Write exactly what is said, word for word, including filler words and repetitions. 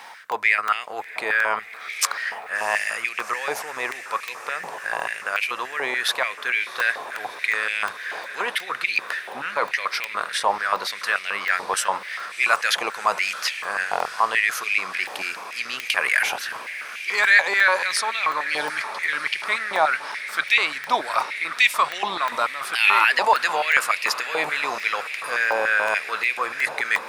på benen och eh, eh, gjorde bra ifrån mig i Europacupen. Eh, där, så då var det ju scouter ute och eh, då var det ett hårt grip. Mm. Självklart som, som jag hade som tränare i Django som ville att jag skulle komma dit. Eh, han har ju full inblick i, i min karriär så att säga. Är det, är en sån övergång, är det, mycket, är det mycket pengar för dig då? Inte i förhållanden, men för ja, dig då? Det var, det var det faktiskt. Det var ju miljonbelopp. Eh, och det var ju mycket, mycket